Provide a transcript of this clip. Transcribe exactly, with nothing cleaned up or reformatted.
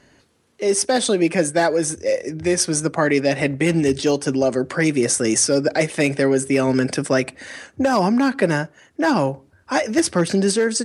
Especially because that was this was the party that had been the jilted lover previously. So th- I think there was the element of like, no, I'm not gonna. No, I, this person deserves